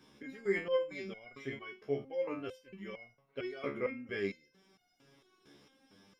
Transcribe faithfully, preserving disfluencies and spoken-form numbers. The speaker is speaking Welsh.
Beth yw un o'r wyddor lle mae pobl yn astudio daeargrynfeydd?